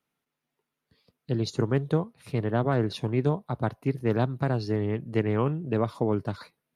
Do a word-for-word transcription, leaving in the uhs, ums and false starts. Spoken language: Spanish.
El instrumento generaba el sonido a partir de lámparas de neón de bajo voltaje.